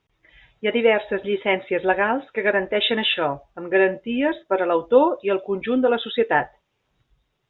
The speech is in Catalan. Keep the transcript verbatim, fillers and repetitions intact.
Hi ha diverses llicències legals que garanteixen això, amb garanties per a l'autor i el conjunt de la societat.